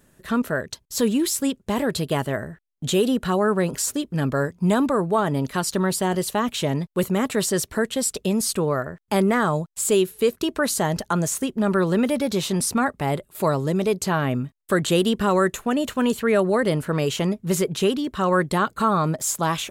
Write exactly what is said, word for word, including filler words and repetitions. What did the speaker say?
comfort, so you sleep better together. J D Power ranks Sleep Number number one in customer satisfaction with mattresses purchased in-store. And now, save fifty percent on the Sleep Number Limited Edition Smart Bed for a limited time. For J D Power twenty twenty-three award information, visit j d power dot com slash